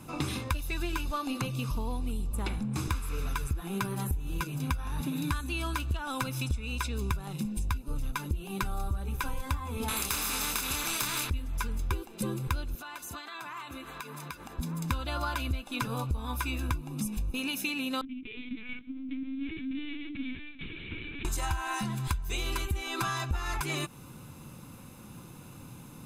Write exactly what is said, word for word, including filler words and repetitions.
If you really want me, make you hold me tight. Feel like it's mine when I see it in your eyes. I'm the only girl if you treat you right. You gon' never need nobody for your life. You too, you too. Good vibes when I ride with you. Know that body make you no confused. Feely, feely, no. Feel it in my body.